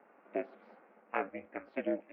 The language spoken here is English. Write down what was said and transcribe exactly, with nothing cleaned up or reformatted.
Discs have been considered